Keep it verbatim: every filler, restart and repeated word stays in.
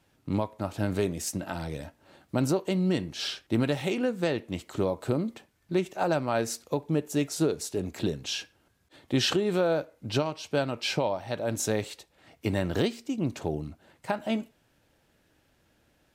mag nach den wenigsten Ärger. Man so ein Mensch, dem mit der hele Welt nicht klar kommt, liegt allermeist auch mit sich selbst in Clinch. Die Schriebe George Bernard Shaw hat eins gesagt, in den richtigen Ton kann ein